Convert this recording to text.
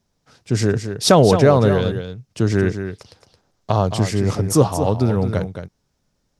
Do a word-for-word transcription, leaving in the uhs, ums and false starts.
就是像我这样的人，就是啊，就是很自豪的那种感觉。